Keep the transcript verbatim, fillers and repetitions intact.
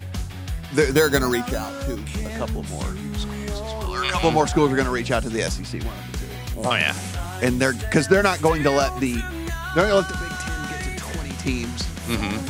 they're, they're going to reach out to a couple more schools as well. Or a couple more schools are going to reach out to the S E C, one of the two. Oh, yeah. And they're because they're not going to let the they're going to let the Big Ten get to twenty teams. Mm-hmm.